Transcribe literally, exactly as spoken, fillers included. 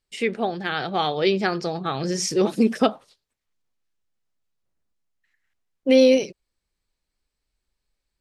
去碰它的话，我印象中好像是十万块。你